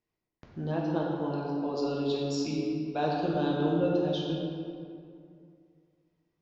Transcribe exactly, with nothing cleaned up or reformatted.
نه‌تنها از آزار جنسی بلکه مردم را تشویق